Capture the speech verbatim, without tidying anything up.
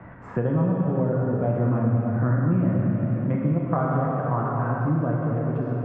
Sitting on the floor of the bedroom I'm currently in, making a project on As You Like It, which is a